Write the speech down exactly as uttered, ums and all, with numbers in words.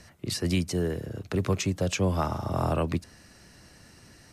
sedíte pri počítačoch a, a robiť